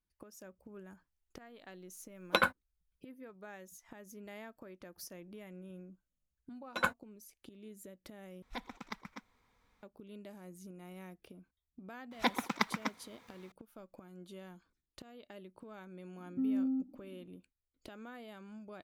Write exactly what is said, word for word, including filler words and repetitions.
kosa kula. Tai alisema, hivyo basi hazina yako itakusaidia nini? Mbwa hakumsikiliza tai na kulinda hazina yake. Baada ya siku chache alikufa kwa njaa. Tai alikuwa amemwambia ukweli. Tamaa ya mbwa